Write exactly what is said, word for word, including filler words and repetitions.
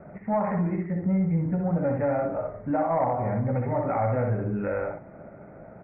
اكس واحد واكس اثنين بينتموا لمجال لا ار يعني لمجموعه الاعداد